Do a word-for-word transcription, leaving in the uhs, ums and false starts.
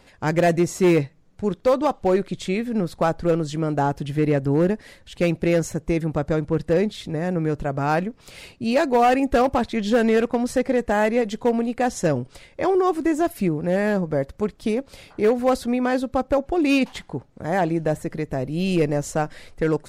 Agradecer por todo o apoio que tive nos quatro anos de mandato de vereadora. Acho que a imprensa teve um papel importante, né, no meu trabalho. E agora, então, a partir de janeiro, como secretária de comunicação. É um novo desafio, né, Roberto? Porque eu vou assumir mais o papel político, né, ali da secretaria, nessa interlocução